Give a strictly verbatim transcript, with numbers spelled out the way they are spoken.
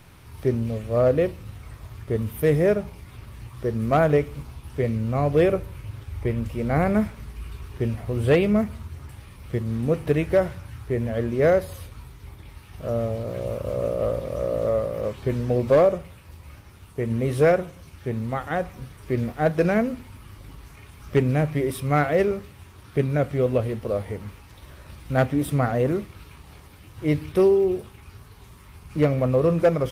เป็นกาลิบเป็นฟิฮรเป็นมาลิกเป็นนาดิรเป็นกินานะเป็นฮุซัยมะเป็นมุตริกะเป็นอิลยาสเป็นมุดารเป็นนิซารเป็นมะอัดเป็นอัดนันเป็นนบีอิสมาอิลเป็นนบีAllah Ibrahim. Nabi Ismail itu yang menurunkan